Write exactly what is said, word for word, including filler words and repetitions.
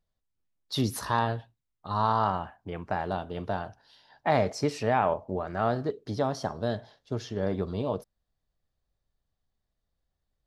聚餐啊，明白了，明白了。哎，其实啊，我呢比较想问，就是有没有